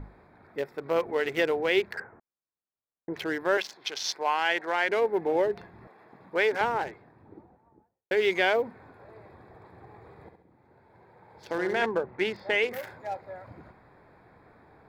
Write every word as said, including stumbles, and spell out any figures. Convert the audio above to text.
if the boat were to hit a wake into reverse, just slide right overboard, wave high. There you go. So remember, be safe.